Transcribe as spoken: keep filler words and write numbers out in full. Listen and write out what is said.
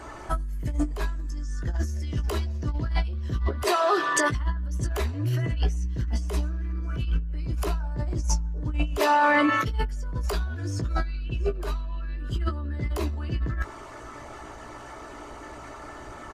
I'm disgusted with the way we're told to have a certain face, a certain way because we aren't pixels on a screen. No, we're human. We